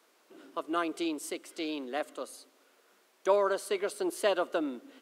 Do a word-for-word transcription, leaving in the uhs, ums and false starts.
of nineteen sixteen left us. Dora Sigerson said of them,